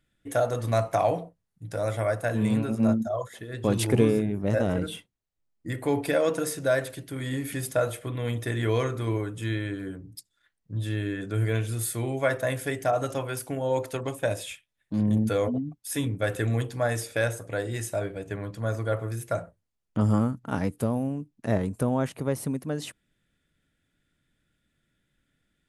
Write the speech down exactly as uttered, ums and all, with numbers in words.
enfeitada do Natal. Então ela já vai estar linda do Hum, Natal, cheia de pode luz, crer, etcétera. verdade. E qualquer outra cidade que tu ir visitar, tipo, no interior do, de, de, do Rio Grande do Sul, vai estar enfeitada talvez com o Oktoberfest. Então, Hum, sim, vai ter muito mais festa para ir, sabe? Vai ter muito mais lugar para visitar. aham. Ah, então, é, então eu acho que vai ser muito mais